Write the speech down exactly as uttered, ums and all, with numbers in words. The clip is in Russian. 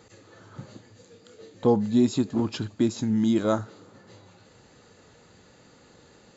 топ десять лучших песен мира